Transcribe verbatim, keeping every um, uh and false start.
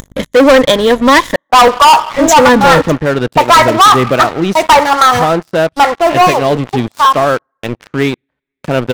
if they were in any of my until I'm going to compare to the technology today, but at least concepts and technology to start and create kind of the